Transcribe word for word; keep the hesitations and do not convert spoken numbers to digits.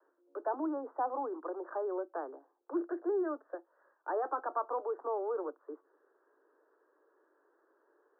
Потому я и совру им про Михаила Таля. Пусть посмеется, а я пока попробую снова вырваться из